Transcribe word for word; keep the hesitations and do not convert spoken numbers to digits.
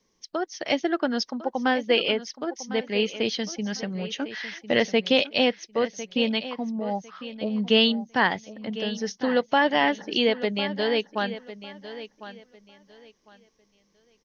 Xbox, ese lo conozco un poco más de Xbox, de PlayStation sí no sé mucho, pero sé que Xbox tiene como un Game Pass, entonces tú lo pagas y dependiendo de cuánto,